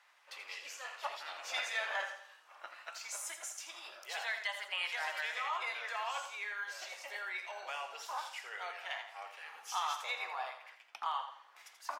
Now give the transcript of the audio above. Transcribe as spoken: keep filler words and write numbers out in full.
teenager. She's not she's, in a, she's sixteen. Yeah. She's our designated yeah, driver. In dog, in dog years, she's very old. Well, this is true. Okay. Yeah. Okay. But she's uh, still anyway, um, so